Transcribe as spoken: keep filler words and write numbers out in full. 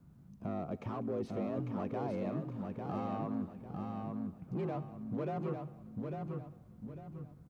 uh, a Cowboys fan, uh, like I am, like I am, um, um, you know, whatever, whatever, whatever.